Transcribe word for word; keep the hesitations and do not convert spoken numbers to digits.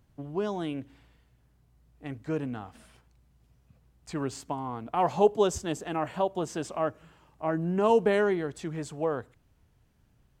willing and good enough to respond. Our hopelessness and our helplessness are, are no barrier to His work.